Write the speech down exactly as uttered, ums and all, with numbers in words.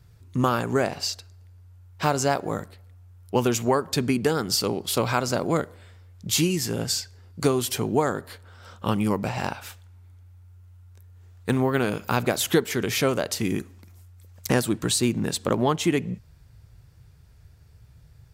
my rest. How does that work? Well, there's work to be done. So, so how does that work? Jesus goes to work on your behalf. And we're going to, I've got scripture to show that to you as we proceed in this, but I want you to